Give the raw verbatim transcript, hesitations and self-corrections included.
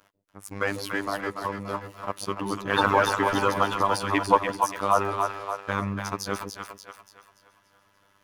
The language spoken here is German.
Das ist Mainstream angekommen, ne? Absolut. Ja, ich habe auch das Gefühl, dass manchmal auch so Hip-Hop jetzt gerade, ähm, das hat